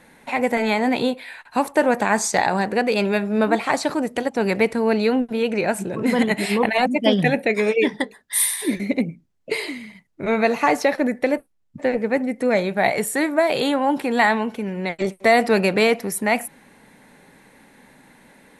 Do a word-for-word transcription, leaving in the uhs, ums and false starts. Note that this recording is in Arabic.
حاجة تانية يعني انا ايه، هفطر واتعشى او هتغدى، يعني ما ما بلحقش اخد الثلاث وجبات، هو اليوم بيجري اصلا. الوجبة اللي في النص انا عايزة دي اكل تايهة. ثلاث وجبات. ما بلحقش اخد الثلاث وجبات بتوعي. فالصيف بقى ايه، ممكن لا، ممكن الثلاث وجبات وسناكس.